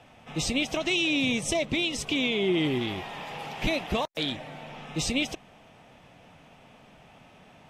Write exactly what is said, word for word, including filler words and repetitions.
Il sinistro di Zepinski. Che gol! Il sinistro